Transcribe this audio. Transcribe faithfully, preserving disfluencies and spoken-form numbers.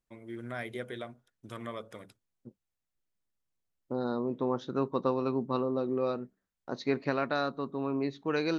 এবং বিভিন্ন আইডিয়া পেলাম। ধন্যবাদ তোমাকে। হ্যাঁ, আমি তোমার সাথেও কথা বলে খুব ভালো লাগলো। আর আজকের খেলাটা তো তুমি মিস করে গেলে।